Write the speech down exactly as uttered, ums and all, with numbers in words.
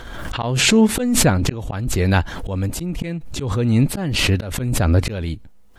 好书分享这个环节呢，我们今天就和您暂时的分享到这里。